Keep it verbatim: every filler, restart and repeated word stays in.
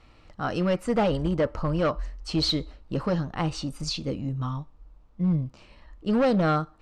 啊，因为自带引力的朋友其实也会很爱惜自己的羽毛。嗯，因为呢